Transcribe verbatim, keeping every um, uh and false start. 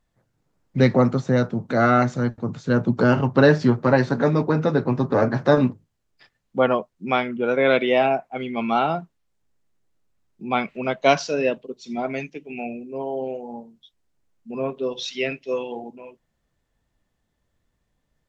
de cuánto sea tu casa, de cuánto sea tu carro, precios, para ir sacando cuentas de cuánto te vas gastando. Bueno, man, yo le regalaría a mi mamá, man, una casa de aproximadamente como unos, unos doscientos unos